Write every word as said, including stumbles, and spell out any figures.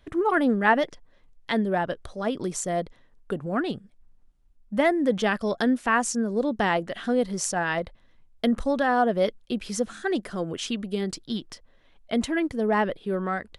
"Good morning, Rabbit." And the rabbit politely said, "Good morning." Then the jackal unfastened the little bag that hung at his side and pulled out of it a piece of honeycomb which he began to eat. And turning to the rabbit, he remarked,